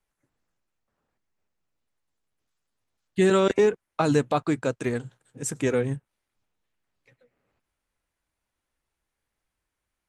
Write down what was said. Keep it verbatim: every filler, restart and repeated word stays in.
Quiero ir al de Paco y Catriel. Eso quiero ir.